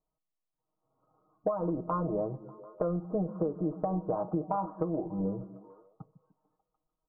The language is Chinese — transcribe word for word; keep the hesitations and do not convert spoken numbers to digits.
万历八年，登进士第三甲第八十五名。